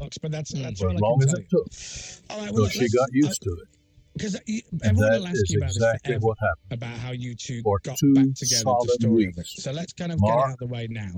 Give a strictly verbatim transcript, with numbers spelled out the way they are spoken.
bucks, but that's that's for all as long I can as it took. All right, well, so she got used uh, to it. Because everyone will ask you about exactly this forever, what happened. About how you two For got back together the story of it. So let's kind of Mark, get out of the way now.